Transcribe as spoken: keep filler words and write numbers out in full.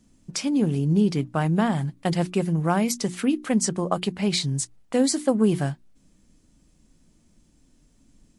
continually needed by man and have given rise to three principal occupations, those of the weaver,